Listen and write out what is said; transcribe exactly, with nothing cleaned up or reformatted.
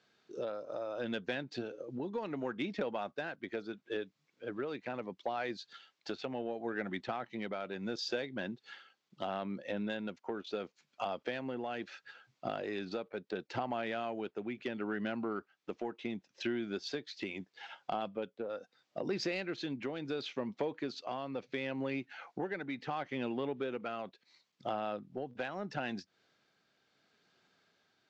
uh, uh, an event. Uh, we'll go into more detail about that because it, it, it really kind of applies to some of what we're going to be talking about in this segment. Um, and then, of course, uh, uh, Family Life uh, is up at uh, Tamaya with the Weekend to Remember, the fourteenth through the sixteenth. Uh, but uh, Lisa Anderson joins us from Focus on the Family. We're going to be talking a little bit about, uh, well, Valentine's